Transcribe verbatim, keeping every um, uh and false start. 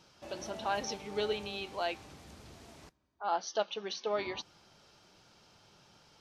And sometimes if you really need like uh, stuff to restore your